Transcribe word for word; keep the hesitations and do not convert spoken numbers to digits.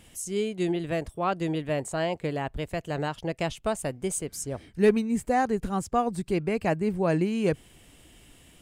deux mille vingt-trois deux mille vingt-cinq, la préfète Lamarche ne cache pas sa déception. Le ministère des Transports du Québec a dévoilé